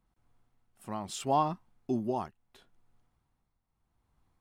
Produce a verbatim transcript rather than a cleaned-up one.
François Huart.